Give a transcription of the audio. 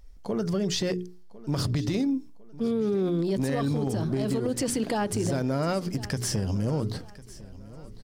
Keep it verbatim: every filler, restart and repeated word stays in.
כל הדברים שמכבידים, יצאו החוצה, האבולוציה סילקה הצידה. זנב התקצר מאוד.